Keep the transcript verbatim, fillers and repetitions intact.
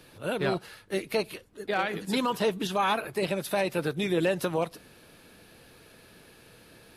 Uh, ja. uh, kijk, ja, uh, niemand heeft bezwaar tegen het feit dat het nu weer lente wordt.